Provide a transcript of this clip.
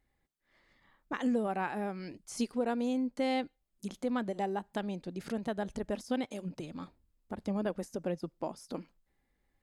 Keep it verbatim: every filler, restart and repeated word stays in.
Ma allora, ehm, sicuramente il tema dell'allattamento di fronte ad altre persone è un tema. Partiamo da questo presupposto.